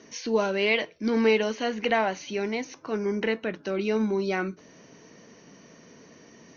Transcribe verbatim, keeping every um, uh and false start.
su haber numerosas grabaciones con un repertorio muy amplio.